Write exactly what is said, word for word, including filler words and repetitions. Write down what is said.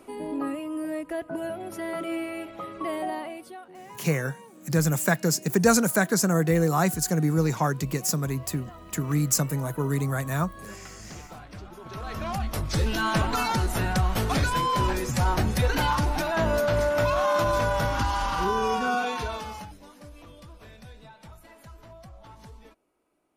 care. It doesn't affect us. If it doesn't affect us in our daily life, it's going to be really hard to get somebody to, to read something like we're reading right now.